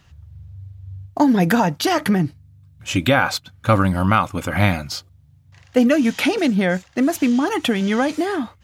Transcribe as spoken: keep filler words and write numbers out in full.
"Oh my God, Jackman!" she gasped, covering her mouth with her hands. "They know you came in here. They must be monitoring you right now."